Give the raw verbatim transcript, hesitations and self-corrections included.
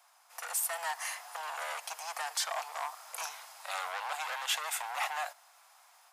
السنة الجديدة إن شاء الله إيه؟ آه والله أنا شايف إن إحنا